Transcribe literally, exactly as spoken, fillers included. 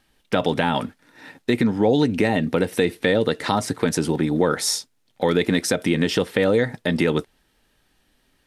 double down. They can roll again, but if they fail, the consequences will be worse. Or they can accept the initial failure and deal with